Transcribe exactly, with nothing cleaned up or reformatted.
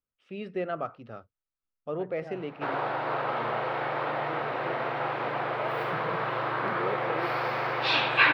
fees देना बाकी था और वो पैसे अच्छा लेके नहीं